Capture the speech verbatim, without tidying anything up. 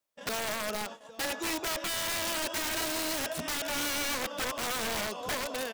دارم بگو به مادرت منو دعا کنه